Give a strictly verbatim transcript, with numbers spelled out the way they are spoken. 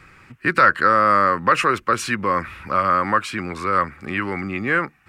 Итак, большое спасибо Максиму за его мнение.